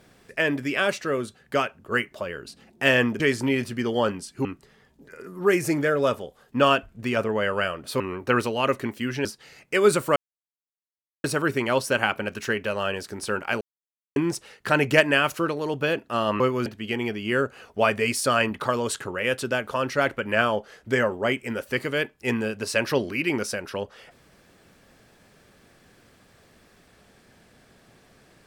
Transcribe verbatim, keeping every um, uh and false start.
And the Astros got great players, and the Jays needed to be the ones who raising their level, not the other way around. So there was a lot of confusion. It was a frustration. As everything else that happened at the trade deadline is concerned, I kind of getting after it a little bit. Um, it was at the beginning of the year why they signed Carlos Correa to that contract, but now they are right in the thick of it, in the, the Central, leading the Central.